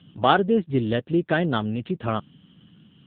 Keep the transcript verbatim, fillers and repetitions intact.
बार्देस जिल्ल्यांतलीं कांय नामनेची थळां